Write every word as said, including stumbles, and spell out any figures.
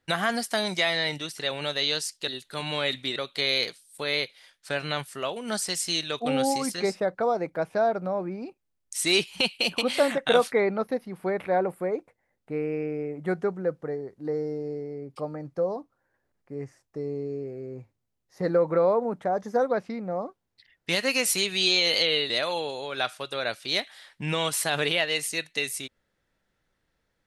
Ajá, no están ya en la industria. Uno de ellos, que el- como el video que fue Fernand Flow, no sé si lo Uy, conociste. que se acaba de casar, ¿no? Vi. Sí. Y justamente creo Af- que, no sé si fue real o fake, que YouTube le, pre- le comentó que este se logró, muchachos, algo así, ¿no? Fíjate que sí vi el video o, o la fotografía. No sabría decirte si